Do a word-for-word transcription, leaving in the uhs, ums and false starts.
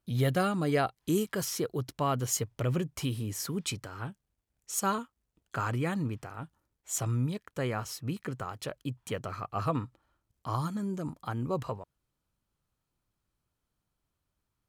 यदा मया एकस्य उत्पादस्य प्रवृद्धिः सूचिता, सा कार्यान्विता, सम्यक्तया स्वीकृता च इत्यतः अहम् आनन्दम् अन्वभवम्।